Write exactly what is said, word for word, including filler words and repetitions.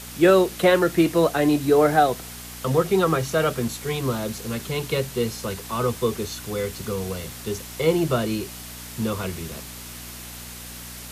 Yo, camera people, I need your help. I'm working on my setup in Streamlabs, and I can't get this like autofocus square to go away. Does anybody know how to do that?